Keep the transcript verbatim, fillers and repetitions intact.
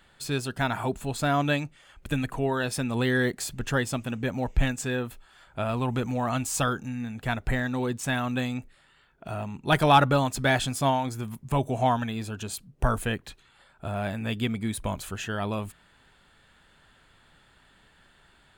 are kind of hopeful sounding, but then the chorus and the lyrics betray something a bit more pensive, uh, a little bit more uncertain and kind of paranoid sounding. Um, like a lot of Belle and Sebastian songs, the vocal harmonies are just perfect, uh, and they give me goosebumps for sure. I love